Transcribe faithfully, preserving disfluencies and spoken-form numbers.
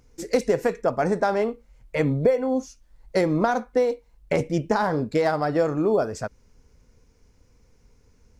Este efecto aparece tamén en Venus, en Marte e Titán, que é a maior lúa de Saturno.